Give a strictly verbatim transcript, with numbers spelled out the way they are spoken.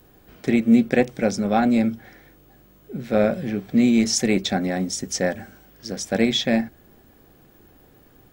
tri dni pred praznovanjem v župniji srečanja, in sicer za starejše,